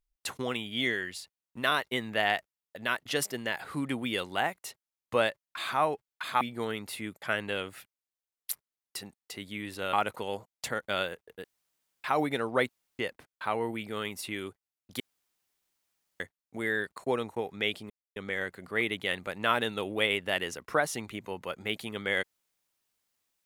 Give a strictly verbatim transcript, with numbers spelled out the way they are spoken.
twenty years, not in that, not just in that who do we elect, but how how are we going to kind of to to use a nautical ter- uh, how are we going to right the ship? How are we going to get there? We're quote unquote making America great again, but not in the way that is oppressing people, but making America